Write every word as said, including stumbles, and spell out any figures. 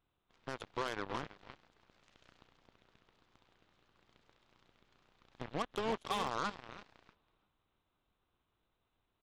That's a brighter one. And what those are